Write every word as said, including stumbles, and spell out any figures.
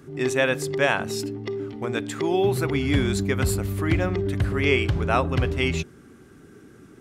is at its best when the tools that we use give us the freedom to create without limitation.